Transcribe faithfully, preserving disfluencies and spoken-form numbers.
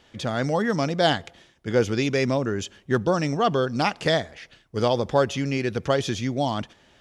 time or your money back. Because with eBay Motors, you're burning rubber, not cash. With all the parts you need at the prices you want,